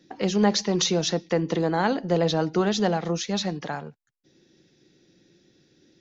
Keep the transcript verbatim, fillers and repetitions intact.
és una extensió septentrional de les altures de la Rússia central.